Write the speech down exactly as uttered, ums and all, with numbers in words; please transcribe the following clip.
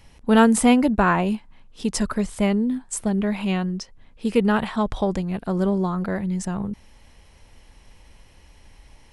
When on saying goodbye, he took her thin, slender hand, he could not help holding it a little longer in his own.